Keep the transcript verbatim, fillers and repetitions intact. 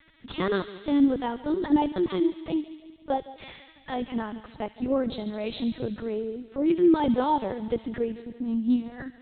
cannot stand without them, and I sometimes think, but I cannot expect your generation to agree, for even my daughter disagrees with me here.